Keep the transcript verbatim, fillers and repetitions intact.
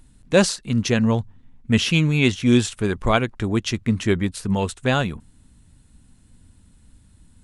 Thus, in general, machinery is used for the product to which it contributes the most value.